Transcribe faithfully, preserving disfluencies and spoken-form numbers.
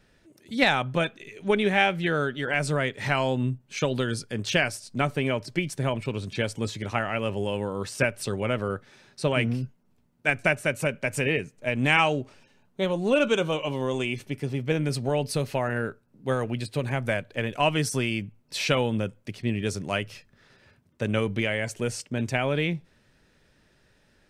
Yeah, but when you have your your Azerite helm, shoulders, and chest, nothing else beats the helm, shoulders, and chest unless you get higher eye level or, or sets or whatever. So like mm-hmm. that that's that's that's that's it is. And now we have a little bit of a, of a relief because we've been in this world so far where we just don't have that, and it obviously shown that the community doesn't like the no B I S list mentality.